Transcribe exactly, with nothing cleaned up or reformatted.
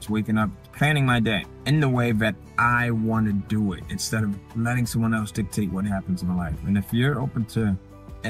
waking up, planning my day in the way that I want to do it instead of letting someone else dictate what happens in my life. And if you're open to